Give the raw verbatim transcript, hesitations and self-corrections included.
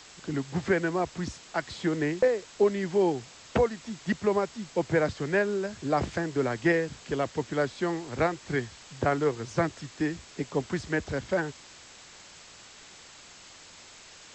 que le gouvernement puisse actionner et au niveau politique, diplomatique, opérationnel, la fin de la guerre, que la population rentre dans leurs entités et qu'on puisse mettre fin